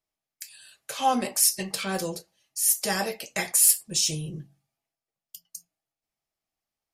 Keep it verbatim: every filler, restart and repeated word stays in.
Comics entitled "Static X Machine".